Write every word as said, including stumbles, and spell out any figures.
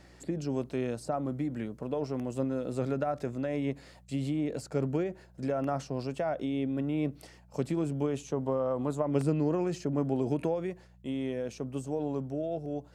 Досліджувати саме Біблію, продовжуємо заглядати в неї, в її скарби для нашого життя. І мені хотілося б, щоб ми з вами занурились, щоб ми були готові і щоб дозволили Богу